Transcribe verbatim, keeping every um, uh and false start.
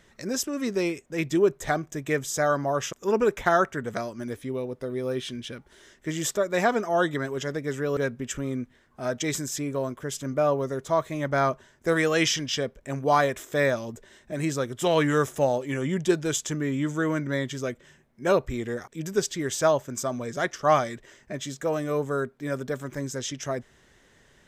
In this movie, they, they do attempt to give Sarah Marshall a little bit of character development, if you will, with their relationship. Because you start, they have an argument, which I think is really good, between uh, Jason Segel and Kristen Bell, where they're talking about their relationship and why it failed. And he's like, it's all your fault. You know, you did this to me. You've ruined me. And she's like, no, Peter, you did this to yourself in some ways. I tried. And she's going over, you know, the different things that she tried.